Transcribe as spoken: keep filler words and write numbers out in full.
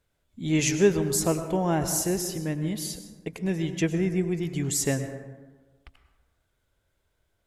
Yejbed umsalṭu aɛessas iman-is akken ad yeǧǧ abrid i wid i d-yusan.